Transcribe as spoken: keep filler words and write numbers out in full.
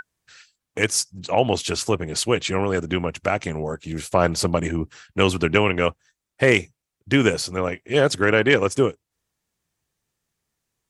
it's almost just flipping a switch. You don't really have to do much back-end work. You just find somebody who knows what they're doing and go, hey, do this. And they're like, yeah, that's a great idea. Let's do it.